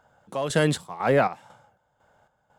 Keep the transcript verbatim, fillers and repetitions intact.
高山茶呀，